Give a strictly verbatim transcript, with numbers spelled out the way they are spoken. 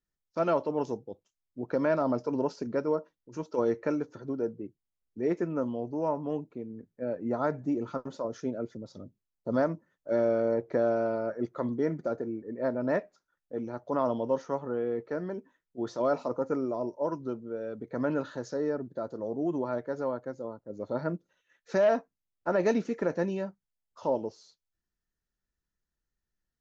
فانا يعتبر ظبطته، وكمان عملت له دراسه الجدوى وشفت هو هيتكلف في حدود قد ايه. لقيت ان الموضوع ممكن آه، يعدي ال خمسة وعشرين ألف مثلا. تمام. آه كالكامبين بتاعت ال- الاعلانات اللي هتكون على مدار شهر آه، كامل، وسواء الحركات اللي على الارض ب- بكمان الخسائر بتاعت العروض، وهكذا وهكذا وهكذا. فاهم؟ فانا جالي فكره تانية خالص.